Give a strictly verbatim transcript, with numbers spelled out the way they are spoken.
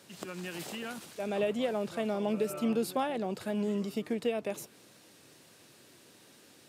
Si tu vas venir ici, là. La maladie, elle entraîne un manque d'estime de soi, elle entraîne une difficulté à percevoir.